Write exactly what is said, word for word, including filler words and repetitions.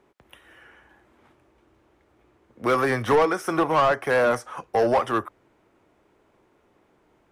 Whether you enjoy listening to the podcast or want to record